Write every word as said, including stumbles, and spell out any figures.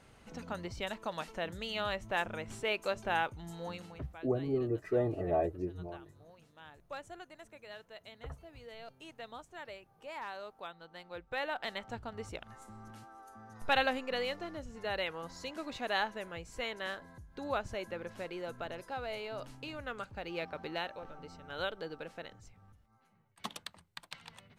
estas condiciones como estar mío, está reseco, está muy muy falta. When will the train arrive this morning? Pues solo tienes que quedarte en este video y te mostraré qué hago cuando tengo el pelo en estas condiciones. Para los ingredientes necesitaremos cinco cucharadas de maicena, tu aceite preferido para el cabello y una mascarilla capilar o acondicionador de tu preferencia.